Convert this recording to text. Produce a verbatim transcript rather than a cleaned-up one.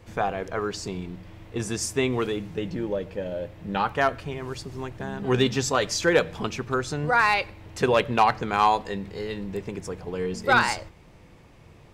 fat I've ever seen is this thing where they, they do like a knockout cam or something like that, mm-hmm. where they just like straight up punch a person right. to like knock them out, and, and they think it's like hilarious. Right.